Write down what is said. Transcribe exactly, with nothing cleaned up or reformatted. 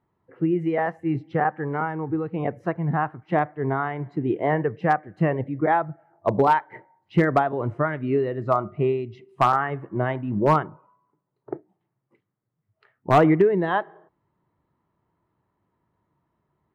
Ecclesiastes chapter nine. We'll be looking at the second half of chapter nine to the end of chapter ten. If you grab a black chair Bible in front of you, that is on page five ninety-one. While you're doing that,